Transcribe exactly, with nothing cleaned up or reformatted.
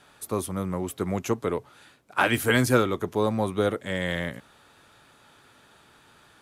Estados Unidos me guste mucho, pero a diferencia de lo que podemos ver eh,